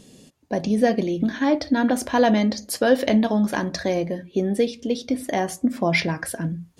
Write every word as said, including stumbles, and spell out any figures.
Bei dieser Gelegenheit nahm das Parlament zwölf Änderungsanträge hinsichtlich des ersten Vorschlags an.